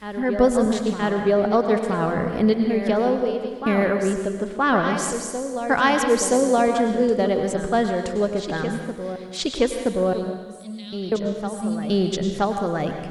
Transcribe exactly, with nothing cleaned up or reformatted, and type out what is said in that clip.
Her bosom she had a real elderflower, and in her yellow waving hair a wreath of the flowers. Her eyes were so large and blue that it was a pleasure to look at them. She kissed the boy, age and felt alike.